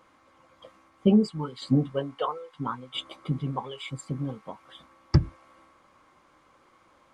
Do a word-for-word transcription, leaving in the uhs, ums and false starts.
Things worsened when Donald managed to demolish a signal box.